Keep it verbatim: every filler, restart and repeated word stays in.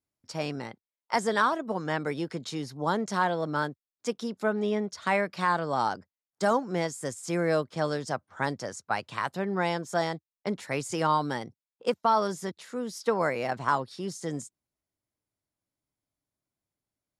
entertainment. As an Audible member, you could choose one title a month to keep from the entire catalog. Don't miss The Serial Killer's Apprentice by Katherine Ramsland and Tracy Ullman. It follows the true story of how Houston's